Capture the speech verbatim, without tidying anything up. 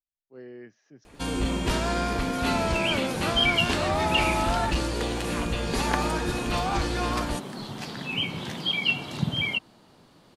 Pues es que